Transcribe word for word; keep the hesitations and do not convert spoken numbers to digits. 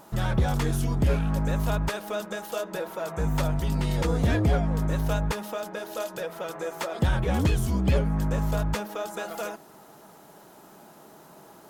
Nyabia besubia. Befa befa befa befa befa. Mini o nyabia. Befa befa befa befa befa. Nyabia besubia. Befa befa befa.